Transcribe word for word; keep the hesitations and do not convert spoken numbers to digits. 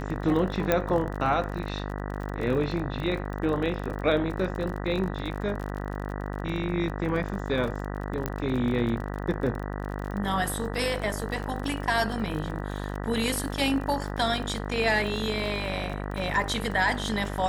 se tu não tiver contatos, é, hoje em dia, pelo menos pra mim, tá sendo quem indica e tem mais sucesso. Tem um Q I aí. Não, é super, é super complicado mesmo. Por isso que é importante ter aí é, é, atividades, né, fora